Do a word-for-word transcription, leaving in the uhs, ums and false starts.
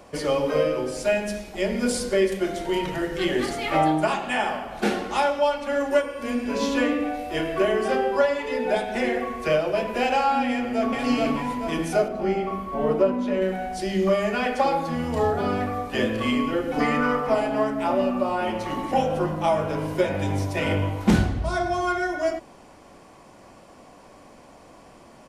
Makes a little sense in the space between her ears. Not now. I want her whipped into shape. If there's a braid in that hair, tell it that I am the king. It's a plea for the chair. See, when I talk to her, I get either plea or plan or alibi. To quote from our defendant's tale.